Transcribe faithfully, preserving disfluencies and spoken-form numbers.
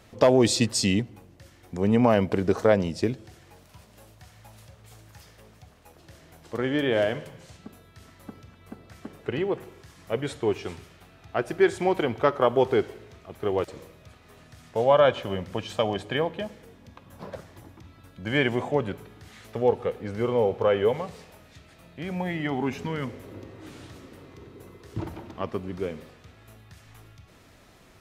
Бортовой сети вынимаем предохранитель. Проверяем. Привод обесточен. А теперь смотрим, как работает открыватель. Поворачиваем по часовой стрелке. Дверь выходит, створка из дверного проема. И мы ее вручную отодвигаем.